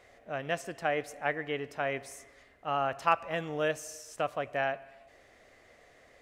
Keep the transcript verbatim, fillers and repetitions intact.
uh, nested types, aggregated types, uh, top N lists, stuff like that.